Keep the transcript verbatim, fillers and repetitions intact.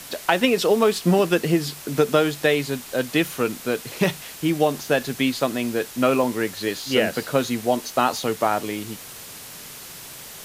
I think it's almost more that his that those days are, are different, that he wants there to be something that no longer exists, yes. and because he wants that so badly, he